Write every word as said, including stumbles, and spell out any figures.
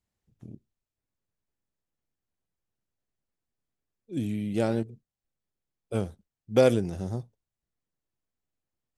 Yani evet. Berlin'de. Hı hı.